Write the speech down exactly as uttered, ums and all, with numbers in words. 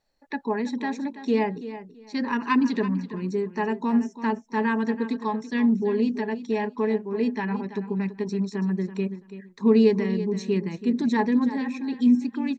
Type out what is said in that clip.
একটা করে সেটা আসলে কেয়ার। সে আম- আমি যেটা মনে করি যে তারা কম তারা আমাদের প্রতি কনসার্ন বলেই, তারা কেয়ার করে বলেই তারা হয়তো কোনো একটা জিনিস আমাদেরকে ধরিয়ে দেয়, বুঝিয়ে দেয়। কিন্তু যাদের মধ্যে আসলে ইনসিকিউরিটি